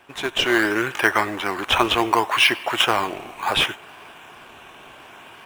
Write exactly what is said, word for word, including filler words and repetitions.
번째 주일 대강자 우리 찬송가 구십구 장 하실